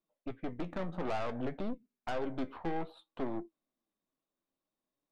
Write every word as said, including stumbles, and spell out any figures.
If he becomes a liability, I will be forced to